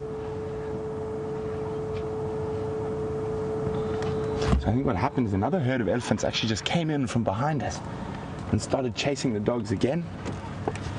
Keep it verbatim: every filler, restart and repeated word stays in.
So I think what happened is another herd of elephants actually just came in from behind us and started chasing the dogs again.